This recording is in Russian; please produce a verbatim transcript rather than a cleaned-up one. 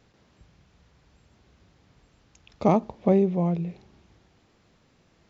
как воевали